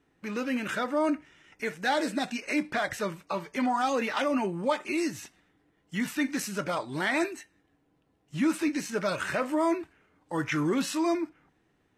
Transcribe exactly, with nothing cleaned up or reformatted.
be living in Hebron? If that is not the apex of, of immorality, I don't know what is. You think this is about land? You think this is about Hebron or Jerusalem